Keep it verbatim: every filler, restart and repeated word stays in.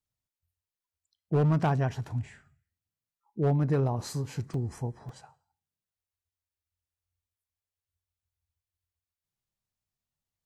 我们大家是同学，我们的老师是诸佛菩萨。